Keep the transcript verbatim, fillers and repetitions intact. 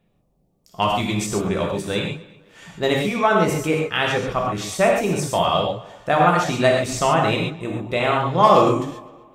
after you've installed it, obviously. Then if you run this Get Azure Publish Settings file, that will actually let you sign in. It will download